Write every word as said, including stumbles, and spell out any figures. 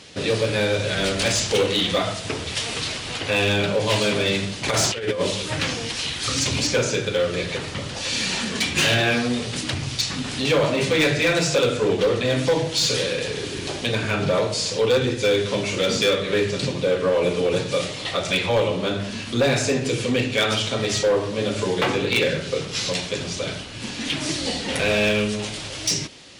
Jag jobbar uh, mest på I V A uh, och har med mig Kasper idag som ska sitta där och leka. Um, ja, ni får jättegärna ställa frågor. Ni har fått uh, mina handouts och det är lite kontroversiellt. Jag vet inte om det är bra eller dåligt att, att ni har dem, men läs inte för mycket, annars kan ni svara på mina frågor till er, för de finns där. Um,